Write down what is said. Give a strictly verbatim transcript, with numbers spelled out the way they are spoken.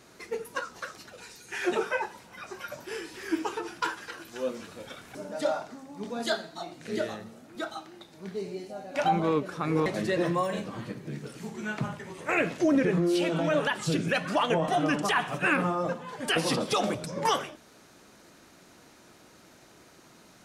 한국 한국 오늘은 최고의 랍십 랩 왕을 뽑는 자 다시 좀